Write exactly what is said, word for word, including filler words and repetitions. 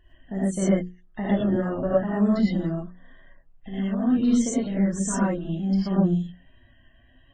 I said, I don't know, but I want to know. And I want you to sit here beside me and tell me